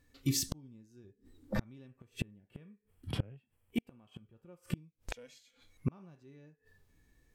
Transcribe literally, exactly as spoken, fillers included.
i wspólnie z Kamilem Kościelniakiem. Cześć. I Tomaszem Piotrowskim. Cześć. Mam nadzieję,